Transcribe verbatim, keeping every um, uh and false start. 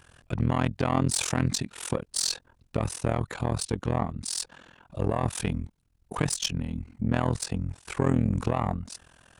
At my dance-frantic foot doth thou cast a glance, a laughing, questioning, melting, thrown glance,